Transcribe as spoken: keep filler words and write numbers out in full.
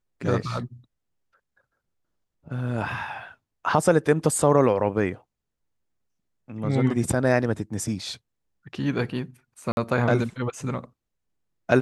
كده ماشي. تعادل. آه، حصلت امتى الثورة العربية؟ ما اظن دي ممكن. سنة يعني ما تتنسيش. اكيد اكيد، بس انا تايهه من ألف دماغي بس دلوقتي.